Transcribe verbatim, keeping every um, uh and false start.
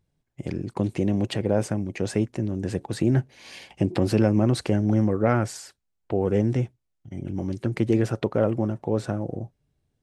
Él contiene mucha grasa, mucho aceite en donde se cocina. Entonces las manos quedan muy embarradas. Por ende, en el momento en que llegues a tocar alguna cosa o,